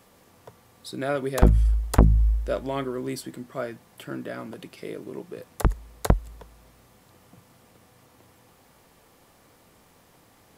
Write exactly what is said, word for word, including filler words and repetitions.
So now that we have that longer release, we can probably turn down the decay a little bit.